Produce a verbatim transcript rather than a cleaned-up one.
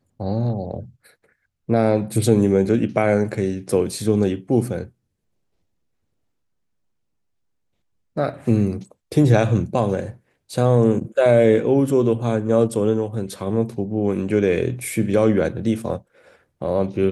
哦，那就是你们就一般可以走其中的一部分。那嗯，听起来很棒哎。像在欧洲的话，你要走那种很长的徒步，你就得去比较远的地方，啊，比如